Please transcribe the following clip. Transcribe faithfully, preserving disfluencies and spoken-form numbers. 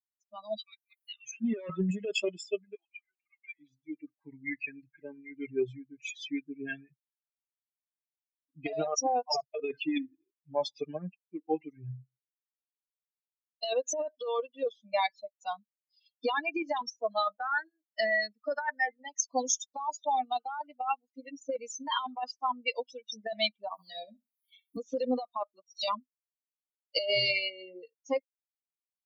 Bana o da bakmak Şunu yardımcıyla çalışsa bile oturuyordur ve izliyordur, kurguyu kendi planlıyordur, yazıyordur, çiziyordur yani. Genel evet, evet. Arkadaki mastermind odur yani. Evet evet doğru diyorsun gerçekten. Ya ne diyeceğim sana, ben e, bu kadar Mad Max konuştuktan sonra galiba bu film serisini en baştan bir oturup izlemeyi planlıyorum. Mısırımı da patlatacağım. E, tek